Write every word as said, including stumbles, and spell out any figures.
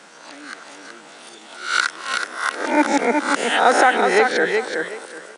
I was talking to Victor. Victor.